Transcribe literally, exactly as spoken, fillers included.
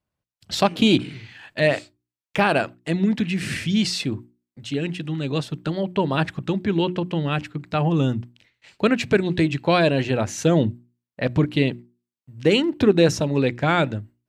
Só que, é, cara, é muito difícil diante de um negócio tão automático, tão piloto automático que tá rolando. Quando eu te perguntei de qual era a geração, é porque dentro dessa molecada,